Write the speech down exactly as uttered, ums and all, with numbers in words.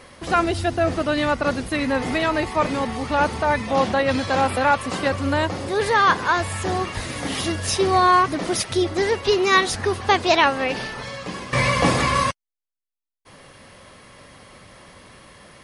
Puszczamy światełko do nieba tradycyjne w zmienionej formie od dwóch lat, tak, bo oddajemy teraz racy świetlne. Dużo osób wrzuciło do puszki dużo pieniążków papierowych.